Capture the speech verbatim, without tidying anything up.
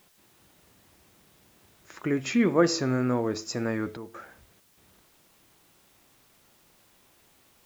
включи васины новости на ютуб